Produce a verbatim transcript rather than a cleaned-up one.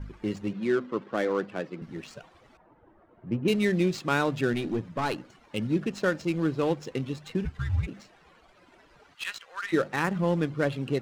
is the year for prioritizing yourself. Begin your new smile journey with Byte, and you could start seeing results in just two to three weeks. Just order your at-home impression kit